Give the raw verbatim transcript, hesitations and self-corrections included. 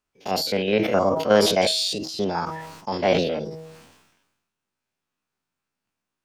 À ce lieu repose la Shikima en Babylonie.